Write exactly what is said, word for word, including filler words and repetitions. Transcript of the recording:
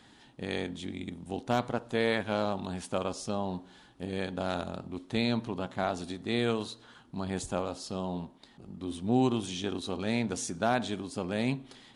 é, de voltar para a terra, uma restauração é, da, do templo, da casa de Deus, uma restauração dos muros de Jerusalém, da cidade de Jerusalém,